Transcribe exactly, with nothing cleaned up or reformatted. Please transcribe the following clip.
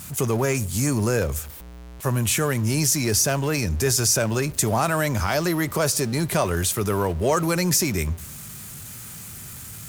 for the way you live. From ensuring easy assembly and disassembly to honoring highly requested new colors for their award-winning seating,